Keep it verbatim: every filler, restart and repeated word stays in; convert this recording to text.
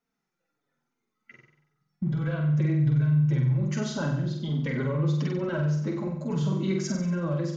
Durante, durante muchos años integró los tribunales de concurso y examinadores